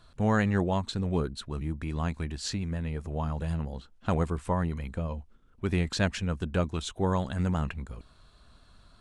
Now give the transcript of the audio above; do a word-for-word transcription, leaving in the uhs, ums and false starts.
Or in your walks in the woods will you be likely to see many of the wild animals, however far you may go, with the exception of the Douglas squirrel and the mountain goat.